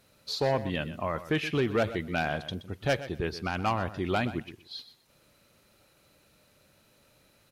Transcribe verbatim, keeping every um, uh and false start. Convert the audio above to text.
Sorbian are officially recognized and protected as minority languages.